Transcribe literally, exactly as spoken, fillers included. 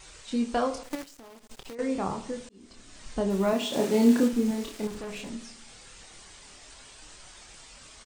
She felt herself carried off her feet by the rush of incoherent impressions.